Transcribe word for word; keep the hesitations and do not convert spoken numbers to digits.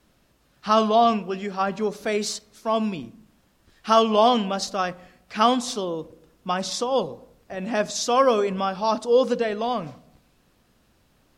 How long will you hide your face from me? How long must I counsel my soul and have sorrow in my heart all the day long?